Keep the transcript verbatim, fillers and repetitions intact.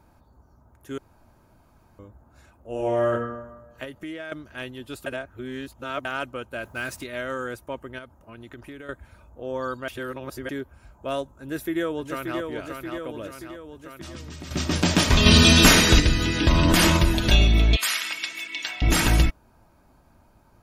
two or eight p m and you just that who's not bad, but that nasty error is popping up on your computer, or share it on you. Well, in this video we'll try and help you. God bless.